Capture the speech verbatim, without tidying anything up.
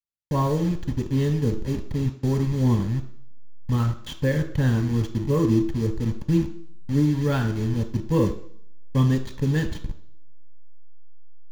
Following to the end of eighteen forty-one, my spare time was devoted to a complete rewriting of the book from its commencement.